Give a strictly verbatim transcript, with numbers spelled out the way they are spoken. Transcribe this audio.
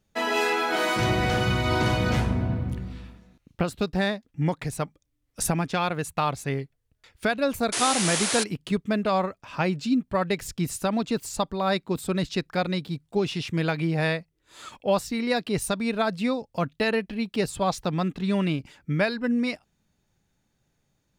प्रस्तुत है मुख्य सब, समाचार विस्तार से। फेडरल सरकार मेडिकल इक्विपमेंट और हाइजीन प्रोडक्ट्स की समुचित सप्लाई को सुनिश्चित करने की कोशिश में लगी है। ऑस्ट्रेलिया के सभी राज्यों और टेरिटरी के स्वास्थ्य मंत्रियों ने मेलबर्न में